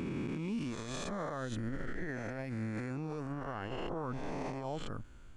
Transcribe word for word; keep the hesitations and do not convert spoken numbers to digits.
altar.